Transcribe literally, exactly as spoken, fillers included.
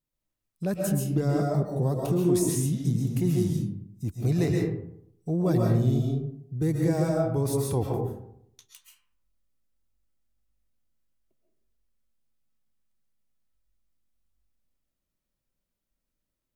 láti gba ọkọ̀ akérò sí èyíkéyìí ìpínlẹ̀ ó wà ní Berger bus stop.